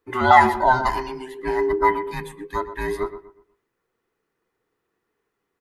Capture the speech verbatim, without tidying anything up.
It allows all the enemies behind the barricades to be dealt with.